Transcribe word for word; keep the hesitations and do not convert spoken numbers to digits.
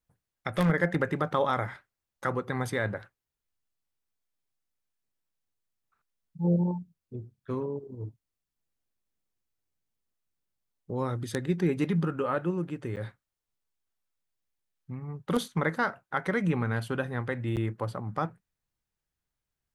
Atau mereka tiba-tiba tahu arah, kabutnya masih ada. Oh, itu. Wah, bisa gitu ya. Jadi berdoa dulu gitu ya. Hmm, terus mereka akhirnya gimana? Sudah nyampe di pos empat?